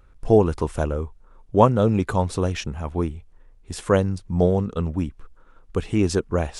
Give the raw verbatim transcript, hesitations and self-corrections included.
Poor little fellow, one only consolation have we, his friends mourn and weep, but he is at rest.